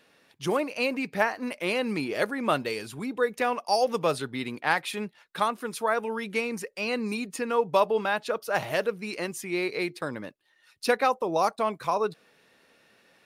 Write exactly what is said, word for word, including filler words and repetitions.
Join Andy Patton and me every Monday as we break down all the buzzer-beating action, conference rivalry games, and need-to-know bubble matchups ahead of the N C double A tournament. Check out the Locked On College